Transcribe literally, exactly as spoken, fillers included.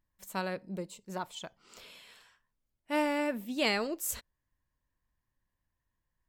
wcale być zawsze. E, więc